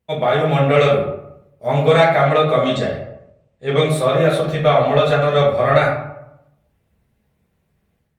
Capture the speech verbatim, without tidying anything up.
ବାୟୁମଣ୍ଡଳରୁ ଅଙ୍ଗରାକାମ୍ଳ କମିଯାଏ ଏବଂ ସରି ଆସୁଥିବା ଅମ୍ଳଜାନର ଭରଣା